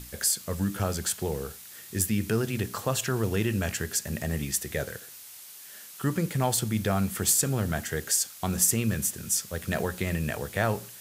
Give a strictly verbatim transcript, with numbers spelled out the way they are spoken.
of Root Cause Explorer is the ability to cluster related metrics and entities together. Grouping can also be done for similar metrics on the same instance, like network in and network out,